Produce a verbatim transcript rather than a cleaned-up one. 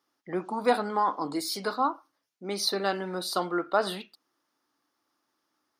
Le Gouvernement en décidera, mais cela ne me semble pas utile.